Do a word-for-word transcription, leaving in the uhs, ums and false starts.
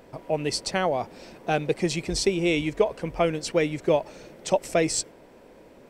on this tower, um, because you can see here you've got components where you've got top face